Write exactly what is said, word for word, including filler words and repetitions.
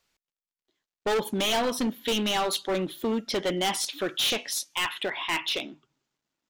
Both males and females bring food to the nest for chicks after hatching.